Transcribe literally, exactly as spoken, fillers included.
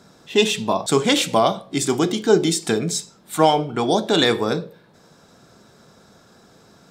h bar. So h bar is the vertical distance from the water level